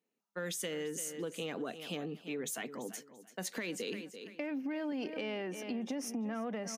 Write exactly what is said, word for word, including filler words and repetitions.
versus looking at what can be recycled. That's crazy. It really is. You just notice